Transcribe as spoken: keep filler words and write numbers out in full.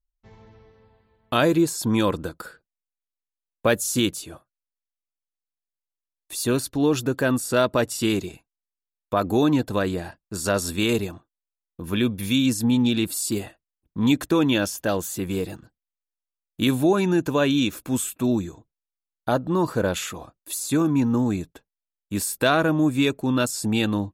Айрис Мёрдок. Под сетью. Все сплошь до конца потери. Погоня твоя за зверем. В любви изменили все, никто не остался верен. И войны твои впустую. Одно хорошо, все минует, и старому веку на смену